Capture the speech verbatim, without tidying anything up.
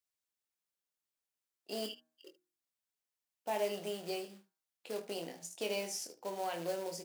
Y para el D J, ¿qué opinas? ¿Quieres como algo de música